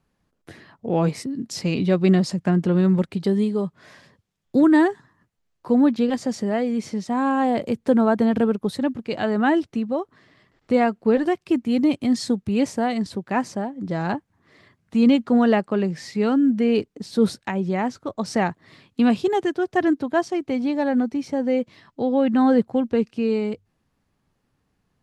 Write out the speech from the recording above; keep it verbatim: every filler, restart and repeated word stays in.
Uy, s- sí, yo opino exactamente lo mismo porque yo digo, una, ¿cómo llegas a esa edad y dices, ah, esto no va a tener repercusiones? Porque además el tipo, ¿te acuerdas que tiene en su pieza, en su casa, ya? Tiene como la colección de sus hallazgos. O sea, imagínate tú estar en tu casa y te llega la noticia de, oh, no, disculpe, es que